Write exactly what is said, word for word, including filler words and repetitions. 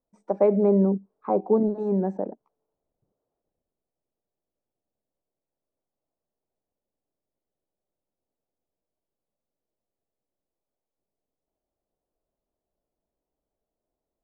استفاد منه هيكون مين مثلا؟